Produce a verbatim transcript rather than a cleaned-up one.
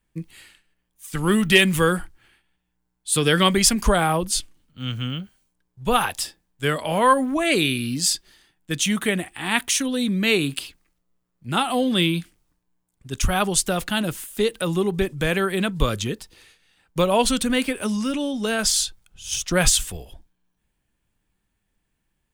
through Denver, so there are going to be some crowds. Mm-hmm. But there are ways that you can actually make not only the travel stuff kind of fit a little bit better in a budget, but also to make it a little less stressful.